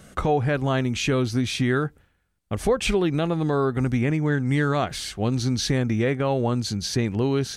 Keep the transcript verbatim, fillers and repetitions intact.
co-headlining shows this year. Unfortunately, none of them are going to be anywhere near us. One's in San Diego, one's in Saint Louis,